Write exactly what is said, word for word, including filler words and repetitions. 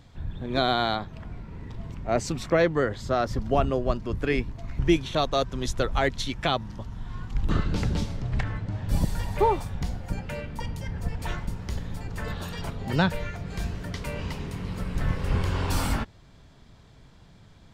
nga uh, subscriber sa Cebuano one two three. Big shout out to Mister Archie Cab. Whew. Na